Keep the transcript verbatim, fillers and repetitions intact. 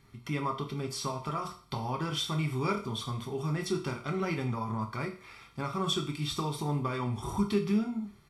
die tema tot en met Saterdag, daders van die woord. Ons gaan vanoggend net so ter inleiding daarna kyk, en dan gaan ons so 'n bietjie stil staan by om goed te doen,